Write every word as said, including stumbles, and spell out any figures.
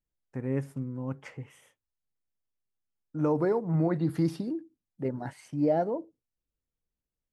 Tres noches. Lo veo muy difícil, demasiado,